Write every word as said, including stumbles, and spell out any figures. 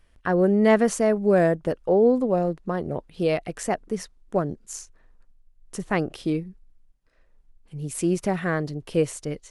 I will never say a word that all the world might not hear, except this once, to thank you." And he seized her hand and kissed it.